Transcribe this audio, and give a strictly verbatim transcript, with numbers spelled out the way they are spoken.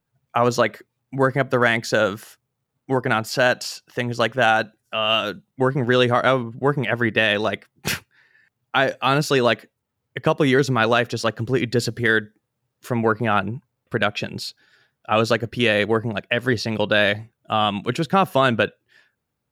I was like working up the ranks of working on sets, things like that, uh, working really hard, I was working every day. Like I honestly, like a couple of years of my life just like completely disappeared from working on productions. I was like a P A working like every single day, um, which was kind of fun, but